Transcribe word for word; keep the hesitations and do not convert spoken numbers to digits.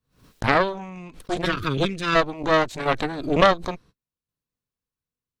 다음 모임자분과 진행할 때는 음악은